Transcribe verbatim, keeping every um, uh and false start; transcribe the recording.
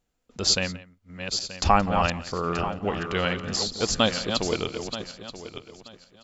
the same timeline for what you're doing. It's, it's nice. It's a way to do it.